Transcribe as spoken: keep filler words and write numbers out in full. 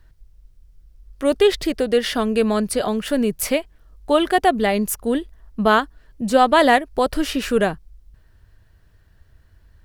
প্রতিষ্ঠিতদের সঙ্গে মঞ্চে অংশ নিচ্ছে কলকাতা ব্লাইণ্ড স্কুল বা জবালার পথশিশুরা